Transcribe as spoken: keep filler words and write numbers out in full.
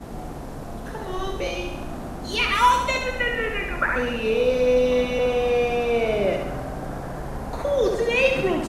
Come on, babe. Yeah. Oh, no, no, no, no, no, no. Yeah. Cool. It's in April.